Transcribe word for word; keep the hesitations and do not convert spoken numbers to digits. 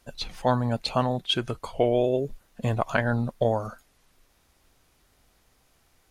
it, forming a tunnel to the coal and iron ore.